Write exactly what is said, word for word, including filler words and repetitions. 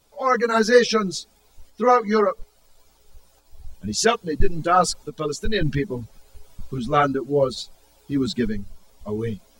organizations throughout Europe. And he certainly didn't ask the Palestinian people whose land it was he was giving away.